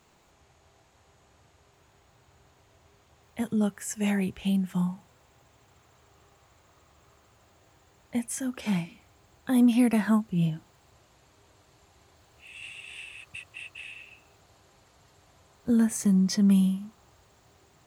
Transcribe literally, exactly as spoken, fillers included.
It looks very painful. It's okay. I'm here to help you. Shh, shh, shh. Listen to me.